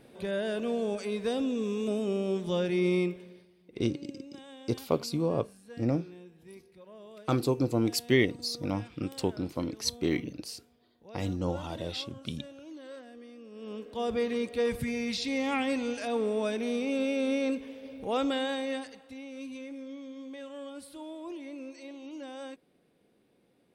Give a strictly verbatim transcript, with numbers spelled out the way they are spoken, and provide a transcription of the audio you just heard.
It, it fucks you up, you know. I'm talking from experience, you know. I'm talking from experience. I know how that should be.